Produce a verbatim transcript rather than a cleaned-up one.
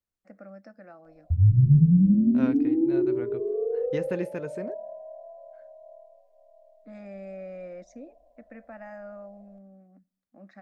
Te prometo que lo hago yo. Ah, ok, no te preocupes. ¿Ya está lista la cena? Eh, sí, he preparado un, un